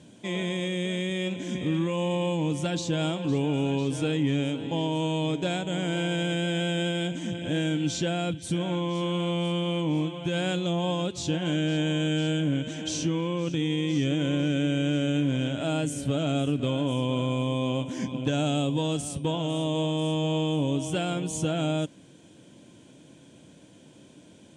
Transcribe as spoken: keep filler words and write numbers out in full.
روزشم روزه مادره، امشب تو دلها چه شوریه، از فردا دواس بازم سر